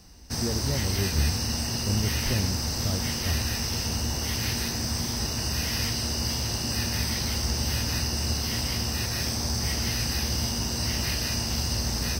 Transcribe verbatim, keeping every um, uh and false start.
Yet again a river, from the same side side.